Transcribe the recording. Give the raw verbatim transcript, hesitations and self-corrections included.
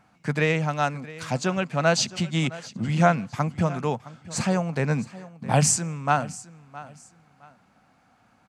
그들에 향한 가정을 변화시키기 위한 방편으로 사용되는 말씀만